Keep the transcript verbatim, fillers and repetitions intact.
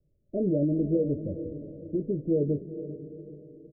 and one in the greatest sense. Which is greatest?